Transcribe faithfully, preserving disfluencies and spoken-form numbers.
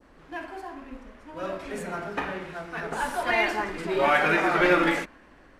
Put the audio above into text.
No, of course I have a booster. Well, listen, I don't know how... I've got my own... Right, I think there's a bit of a...